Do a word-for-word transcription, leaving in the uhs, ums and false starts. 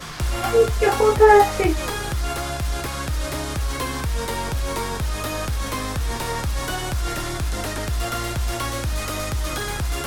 Que acontece?